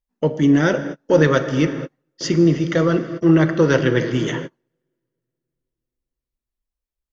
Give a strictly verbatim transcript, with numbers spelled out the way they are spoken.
Opinar o debatir significaban un acto de rebeldía.